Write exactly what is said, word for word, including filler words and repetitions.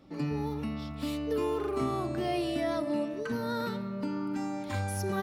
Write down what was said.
Ой, дорогая луна,